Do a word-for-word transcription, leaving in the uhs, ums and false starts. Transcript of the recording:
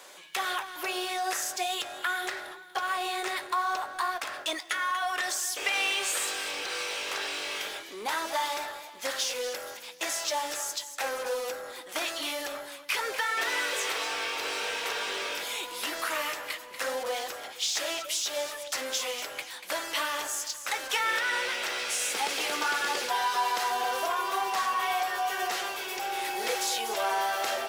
Got real estate, I'm buying it all up in outer space. Now that the truth is just a rule that you comband, you crack the whip, shape shift and trick the past again. Send you my love on the wire, lit you up